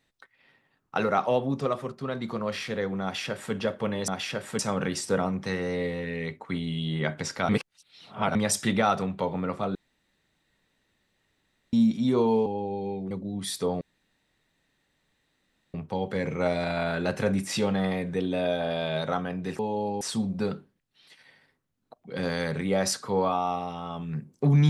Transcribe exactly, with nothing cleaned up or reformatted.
Allora, ho avuto la fortuna di conoscere una chef giapponese, una chef a un ristorante qui a Pescara. Guarda, mi ha spiegato un po' come lo fa lei. Io ho un gusto un po' per eh, la tradizione del eh, ramen del sud. Eh, riesco a mm, unire